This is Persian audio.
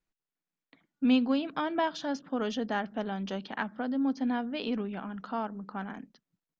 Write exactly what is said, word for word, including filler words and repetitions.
می‌گوییم آن بخش از پروژه در فلانجا که افراد متنوعی روی آن کار می‌کنند.